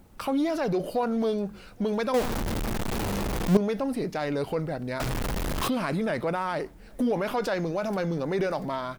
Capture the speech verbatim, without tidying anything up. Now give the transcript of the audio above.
เขาเหี้ยใส่ทุกคนมึงมึงไม่ต้องมึงไม่ต้องเสียใจเลยคนแบบเนี้ยคือหาที่ไหนก็ได้กูไม่เข้าใจมึงว่าทำไมมึงไม่เดินออกมา